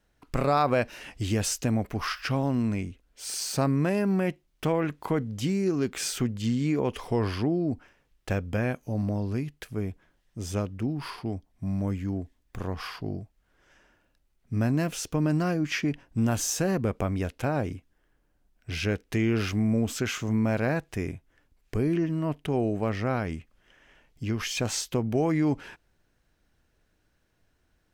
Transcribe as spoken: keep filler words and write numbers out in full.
Prawe jestem opuszczony, samemi tylko діли к судді отхожу, тебе о молитви за душу мою прошу. Мене вспоминаючи на себе пам'ятай, же ти ж мусиш вмерети, пильно то уважай, южся з тобою